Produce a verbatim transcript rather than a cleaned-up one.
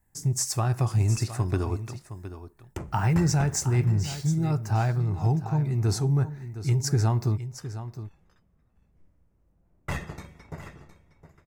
zweifache Hinsicht von Bedeutung. Einerseits leben China, Taiwan und Hongkong in der Summe insgesamt und